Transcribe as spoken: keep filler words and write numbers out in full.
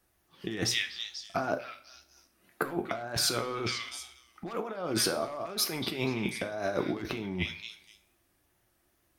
Yes. Uh, cool. Uh, so, what what I was uh, I was thinking, uh, working